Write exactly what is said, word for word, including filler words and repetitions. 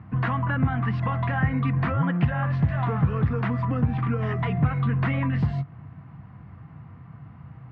Kommt, wenn man sich Wodka in die Birne klatscht. Bei Radler muss man nicht blasen. Ey, was mit dämliches